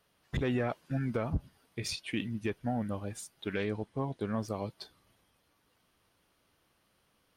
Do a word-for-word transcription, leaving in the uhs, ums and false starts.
Playa Honda est située immédiatement au nord-est de l'aéroport de Lanzarote.